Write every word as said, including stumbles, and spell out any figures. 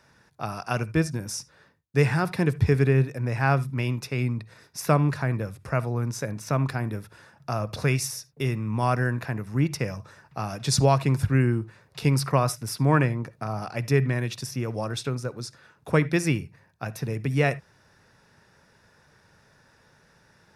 uh, out of business, they have kind of pivoted and they have maintained some kind of prevalence and some kind of uh, place in modern kind of retail. Uh, just walking through King's Cross this morning, uh, I did manage to see a Waterstones that was quite busy uh, today, but yet